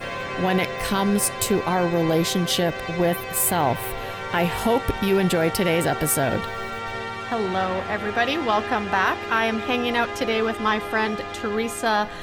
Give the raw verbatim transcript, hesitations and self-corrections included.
when it comes to our relationship with self. I hope you enjoyed today's episode. Hello, everybody. Welcome back. I am hanging out today with my friend Teresa